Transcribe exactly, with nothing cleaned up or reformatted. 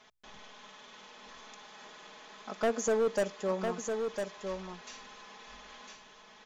а как зовут артема как зовут артема